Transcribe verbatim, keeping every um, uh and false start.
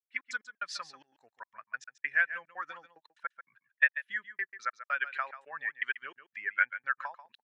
He was a man of some local prominence. He had no more than a local fame, and few papers outside of California even noted the event in their columns.